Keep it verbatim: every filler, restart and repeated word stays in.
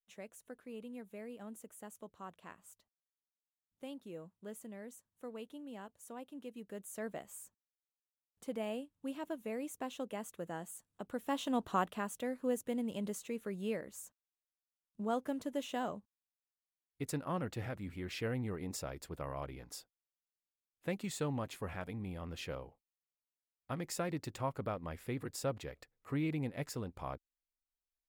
tricks for creating your very own successful podcast. Thank you, listeners, for waking me up so I can give you good service. Today, we have a very special guest with us, a professional podcaster who has been in the industry for years. Welcome to the show. It's an honor to have you here sharing your insights with our audience. Thank you so much for having me on the show. I'm excited to talk about my favorite subject, creating an excellent pod.